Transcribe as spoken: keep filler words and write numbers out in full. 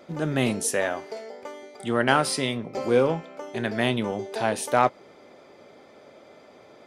The mainsail. You are now seeing Will and Emmanuel tie a stop